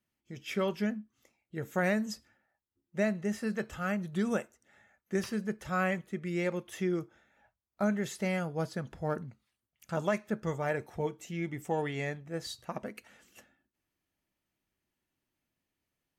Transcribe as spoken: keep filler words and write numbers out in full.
your children, your friends, then this is the time to do it. This is the time to be able to understand what's important. I'd like to provide a quote to you before we end this topic.